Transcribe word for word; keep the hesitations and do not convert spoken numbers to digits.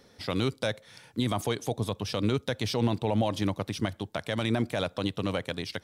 nőttek, nyilván fokozatosan nőttek, és onnantól a marginokat is meg tudták emelni, nem kellett annyit a növekedésre